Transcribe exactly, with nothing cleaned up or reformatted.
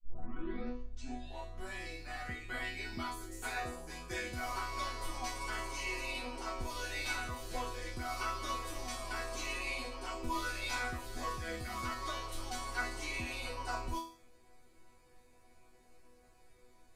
Too much pain, now they bringing my success. Think they know I go to, I get in, I put in, I don't work. They know I go to, I get in, I put in, I don't work. They know I go to, I get in, I put in.